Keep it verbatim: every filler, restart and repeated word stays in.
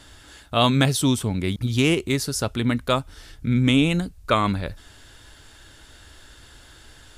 महसूस होंगे। ये इस सप्लीमेंट का मेन काम है।